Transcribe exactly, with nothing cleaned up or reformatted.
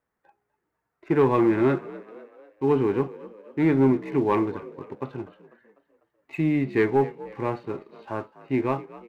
t로 가면은 요거죠, 그죠? 이게 그러면 t로 구하는 거죠. 똑같잖아요. t 제곱 플러스 사 t가